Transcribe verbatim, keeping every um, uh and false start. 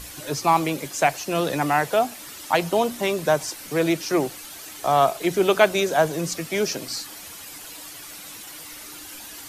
Islam being exceptional in America. I don't think that's really true. Uh, if you look at these as institutions,